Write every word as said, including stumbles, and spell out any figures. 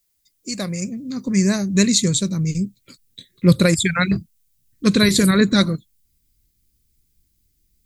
Y también una comida deliciosa también, los tradicionales, los tradicionales tacos.